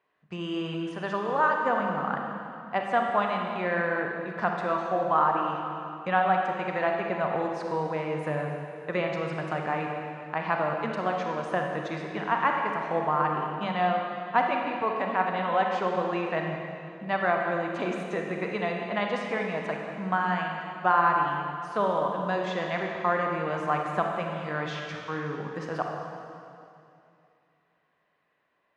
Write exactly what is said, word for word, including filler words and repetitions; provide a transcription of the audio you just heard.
being, so there's a lot going on. At some point in here, you come to a whole body. You know, I like to think of it, I think in the old school ways of evangelism, it's like I, I have an intellectual assent that Jesus, you know, I, I think it's a whole body, you know. I think people can have an intellectual belief and never have really tasted the, you know, and I just hearing it, it's like mind, body, soul, emotion, every part of you is like something here is true. This is all.